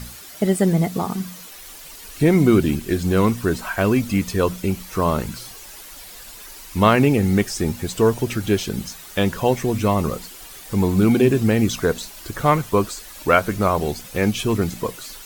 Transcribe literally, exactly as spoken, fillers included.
It is a minute long. Kim Moody is known for his highly detailed ink drawings. Mining and mixing historical traditions and cultural genres, from illuminated manuscripts to comic books, graphic novels, and children's books.